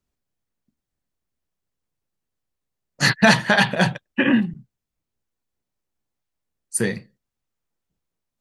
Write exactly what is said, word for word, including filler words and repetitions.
Sí.